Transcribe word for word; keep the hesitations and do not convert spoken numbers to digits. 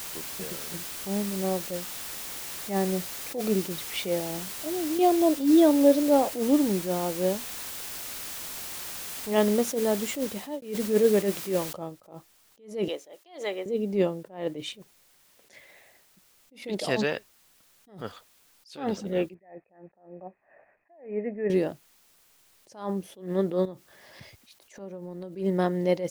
Ya. Aynen abi. Yani çok ilginç bir şey ya. Ama bir yandan iyi yanları da olur muydu abi? Yani mesela düşün ki her yeri göre göre gidiyorsun kanka. Geze geze, geze geze gidiyorsun kardeşim. Düşün Bir ki An- kere Heh, Heh, Ankara'ya söylesene. giderken kanka her yeri görüyorsun. Samsun'u, Donu, işte Çorum'unu bilmem neresi.